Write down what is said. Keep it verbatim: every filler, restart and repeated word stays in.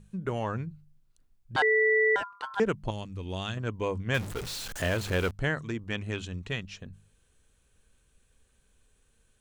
Dorn hit upon the line above Memphis, as had apparently been his intention.